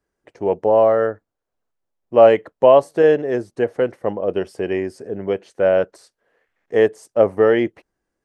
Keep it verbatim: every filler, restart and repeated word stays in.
to a bar. Like, Boston is different from other cities in which that it's a very